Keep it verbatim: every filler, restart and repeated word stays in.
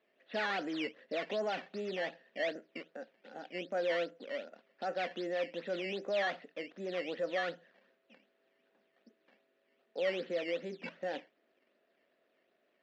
ja kovasti ne, niin paljon hakattiin, että se oli niin kovasti kiinni, kun se vaan oli siellä ja sitten